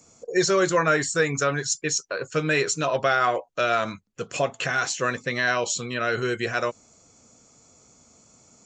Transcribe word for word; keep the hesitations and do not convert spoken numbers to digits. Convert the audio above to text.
it's always one of those things. I mean, it's it's for me, it's not about um, the podcast or anything else. And you know, who have you had on?